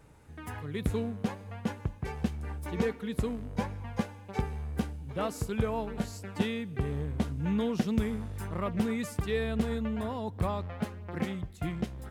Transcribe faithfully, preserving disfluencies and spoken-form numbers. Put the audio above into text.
К лицу, тебе к лицу, до слез тебе нужны родные стены, но как прийти